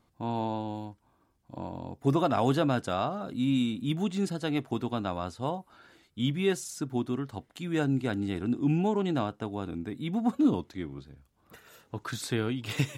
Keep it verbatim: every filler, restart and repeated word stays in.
어, 어, 보도가 나오자마자 이 이부진 사장의 보도가 나와서 이비에스 보도를 덮기 위한 게 아니냐 이런 음모론이 나왔다고 하는데 이 부분은 어떻게 보세요? 어, 글쎄요. 이게